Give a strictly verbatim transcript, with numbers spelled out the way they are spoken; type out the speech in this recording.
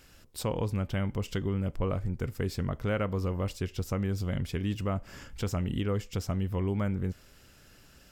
co oznaczają poszczególne pola w interfejsie Maclera, bo zauważcie, że czasami nazywają się liczba, czasami ilość, czasami wolumen, więc